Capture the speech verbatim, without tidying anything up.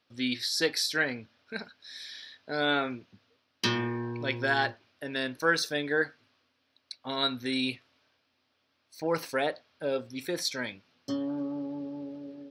the sixth string, um, like that, and then first finger on the fourth fret of the fifth string.